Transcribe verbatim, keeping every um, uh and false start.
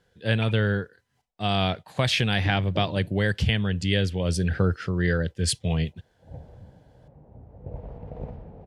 another uh, question I have about like where Cameron Diaz was in her career at this point.